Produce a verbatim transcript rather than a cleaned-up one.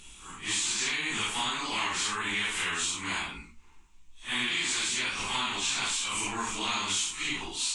Is today the final arbiter in the affairs of men, and it is as yet the final test of the worthwhilest peoples.